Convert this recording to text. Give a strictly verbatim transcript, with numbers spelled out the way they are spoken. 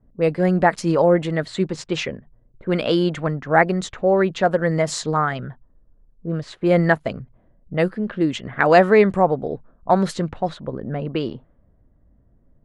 We are going back to the origin of superstition, to an age when dragons tore each other in their slime. We must fear nothing, no conclusion, however improbable, almost impossible it may be.